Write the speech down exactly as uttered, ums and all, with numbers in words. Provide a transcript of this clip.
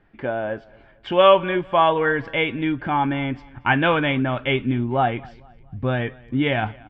because twelve new followers, eight new comments. I know it ain't no eight new likes, but yeah,